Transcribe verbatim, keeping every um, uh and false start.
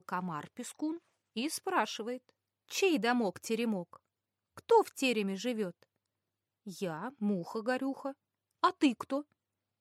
комар-пескун и спрашивает: «Чей домок-теремок? Кто в тереме живет?» «Я, муха-горюха. А ты кто?»